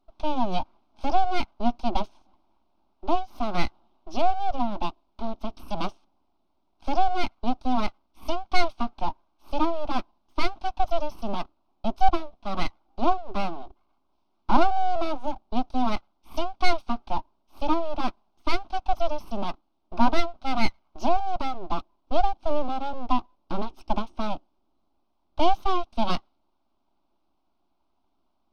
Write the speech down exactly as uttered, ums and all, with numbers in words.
京へ昼間行きです。電車はじゅうにびょうで到着します。鶴間行きは新快速白浦三角印のいちばんからよんばん。大新津行きは新快速白浦三角印のごばんからじゅうにばんでに列に並んでお待ちください。停車駅は